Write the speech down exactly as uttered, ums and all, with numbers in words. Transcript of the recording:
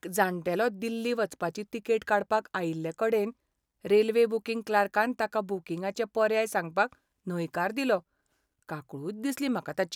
जाण्टेलो दिल्ली वचपाची तिकेट काडपाक आयिल्लेकडेन रेल्वे बूकिंग क्लार्कान ताका बुकिंगाचे पर्याय सांगपाक न्हयकार दिलो. काकूळट दिसली म्हाका ताची.